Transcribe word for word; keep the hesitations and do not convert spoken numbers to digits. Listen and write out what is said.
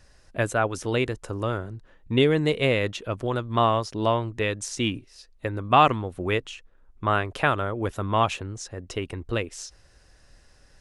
as I was later to learn, nearing the edge of one of Mars' long-dead seas, in the bottom of which my encounter with the Martians had taken place.